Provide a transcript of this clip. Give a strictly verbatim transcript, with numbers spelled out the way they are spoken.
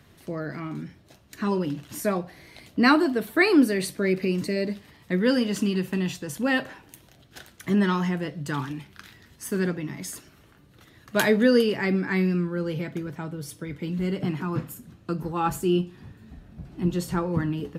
for um, Halloween. So now that the frames are spray painted, I really just need to finish this whip, and then I'll have it done. So that'll be nice. But I really, I'm, I'm really happy with how those spray painted and how it's a glossy and just how ornate the